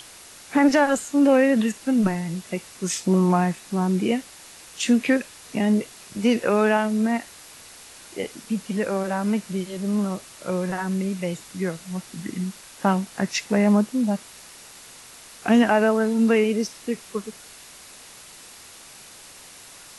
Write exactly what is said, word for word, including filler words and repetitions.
Bence aslında öyle düşünme yani tek kuşluğum var falan diye. Çünkü yani dil öğrenme, e, bir dili öğrenmek diğerini öğrenmeyi besliyor. Nasıl diyeyim? Tam açıklayamadım da. Hani aralarında ilişki kurup